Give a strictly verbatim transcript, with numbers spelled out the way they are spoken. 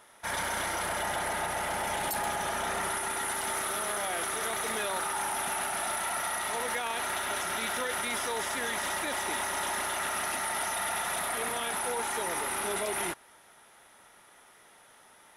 Alright, check out the mill. What we got? That's a Detroit Diesel Series fifty. Inline four cylinder, turbo diesel.